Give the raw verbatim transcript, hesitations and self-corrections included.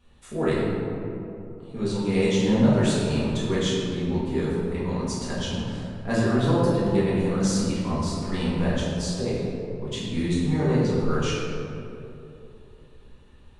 forty. He was engaged in another scheme to which we will give a moment's attention, as it resulted in giving him a seat on the supreme bench of the state, which he used merely as a perch.